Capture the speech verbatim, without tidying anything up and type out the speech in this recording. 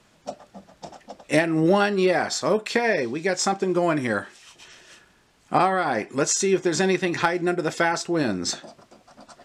and one yes. Okay, we got something going here. All right, let's see if there's anything hiding under the fast winds.